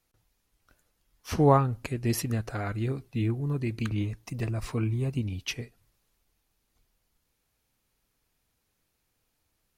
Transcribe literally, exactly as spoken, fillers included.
Fu anche destinatario di uno dei biglietti della follia di Nietzsche.